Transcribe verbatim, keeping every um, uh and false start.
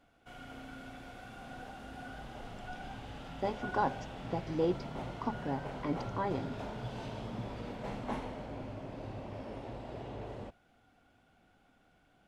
They forgot that lead, copper and iron